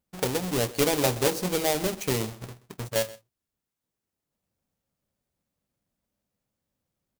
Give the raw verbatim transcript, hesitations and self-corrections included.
Colombia, que eran las doce de la noche. O sea,